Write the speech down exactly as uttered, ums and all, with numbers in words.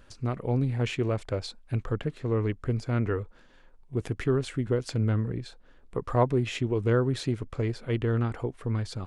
Not only has she left us, and particularly Prince Andrew, with the purest regrets and memories, but probably she will there receive a place I dare not hope for myself.